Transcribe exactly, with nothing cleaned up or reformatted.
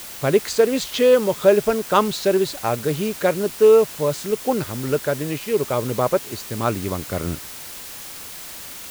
فلک سروس چھِ مُخٲلِفن کم سروس آگٲہی کرنہٕ تہٕ فٲصلہٕ کُن حملہٕ کرنہٕ نِش رُکاونہٕ باپتھ استعمال یِوان کرنہٕ۔